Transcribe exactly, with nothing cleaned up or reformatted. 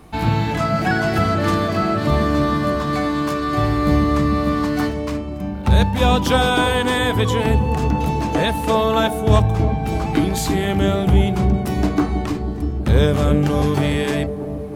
E pioggia e neve, gelo, e folla e fuoco insieme al vino, e vanno via i